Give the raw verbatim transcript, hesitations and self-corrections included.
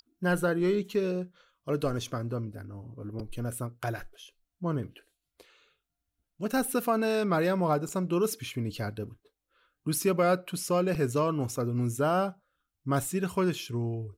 نظریه‌ای که حالا دانشمندان میدن ولی ممکن اصلا غلط باشه، ما نمیدونیم. متاسفانه مریم مقدس هم درست پیش بینی کرده بود. روسیه باید تو سال هزار و نهصد و نوزده مسیر خودش رو